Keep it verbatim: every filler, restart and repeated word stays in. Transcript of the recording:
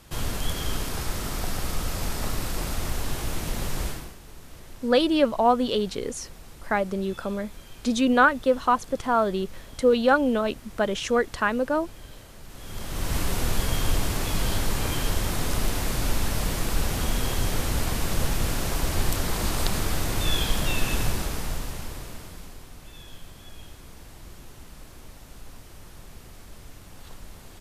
"Lady of all the ages," cried the newcomer, "did you not give hospitality to a young knight but a short time ago?"